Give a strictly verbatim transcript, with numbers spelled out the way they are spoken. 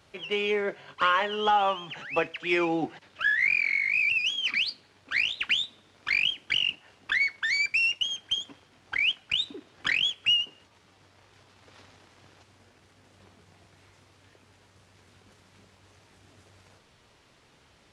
Dear, I love but you.